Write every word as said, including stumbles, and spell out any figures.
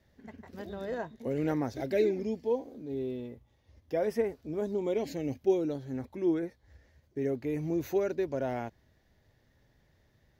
Más novedad. Bueno, una más. Acá hay un grupo de, que a veces no es numeroso en los pueblos, en los clubes, pero que es muy fuerte para